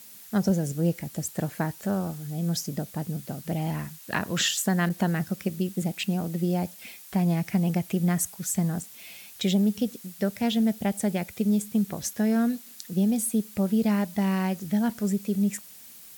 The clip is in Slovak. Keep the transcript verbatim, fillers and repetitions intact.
No to zase bude katastrofa, to nemusí dopadnúť dobre a, a už sa nám tam ako keby začne odvíjať tá nejaká negatívna skúsenosť. Čiže my keď dokážeme pracovať aktívne s tým postojom, vieme si povyrábať veľa pozitívnych